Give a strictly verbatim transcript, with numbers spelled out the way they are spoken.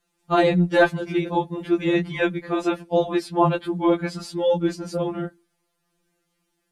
I am definitely open to the idea because I've always wanted to work as a small business owner.